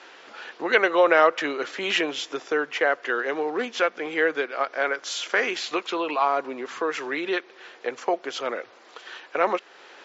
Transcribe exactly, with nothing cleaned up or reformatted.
We're going to go now to Ephesians, the third chapter, and we'll read something here that uh, on its face looks a little odd when you first read it and focus on it. And I'm going to